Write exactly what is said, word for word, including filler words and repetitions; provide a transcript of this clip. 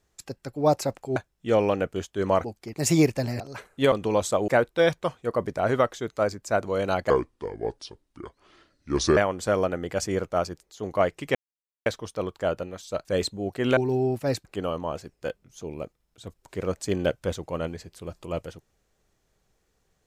kuin WhatsApp-kuva, jolloin ne pystyy markkinoimaan. Ne siirtelee tällä. Joo, on tulossa uusi käyttöehto, joka pitää hyväksyä, tai sitten sä et voi enää käyttää WhatsAppia. Ja se on sellainen, mikä siirtää sit sun kaikki keskustelut käytännössä Facebookille. Kuuluu Facebookinoimaan sitten sulle. Sä kirjoitat sinne pesukone, niin sitten sulle tulee pesukone.